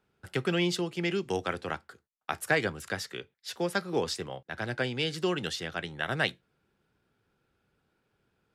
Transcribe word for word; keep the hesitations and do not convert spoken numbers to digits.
楽曲の印象を決めるボーカルトラック。扱いが難しく、試行錯誤をしてもなかなかイメージ通りの仕上がりにならない。